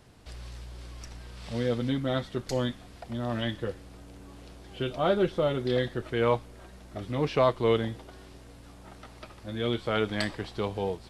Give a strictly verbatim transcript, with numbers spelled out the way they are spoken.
And we have a new master point in our anchor. Should either side of the anchor fail, there's no shock loading, and the other side of the anchor still holds.